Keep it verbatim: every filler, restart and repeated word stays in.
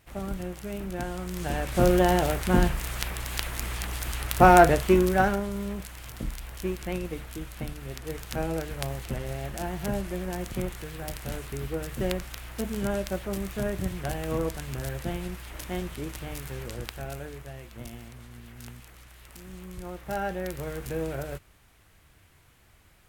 Gonna bring down that pull out my father too long. She painted, she painted with color all glad. I hugged her, I kissed her, I thought she was dead. Sitting like a full surgeon, I opened her vein, and she came to her colors again. Your father were good.